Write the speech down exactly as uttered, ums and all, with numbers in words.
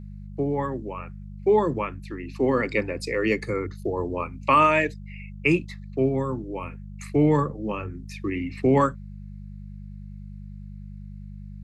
four one four one three four. Again, that's area code four one five, eight four one, four one three four.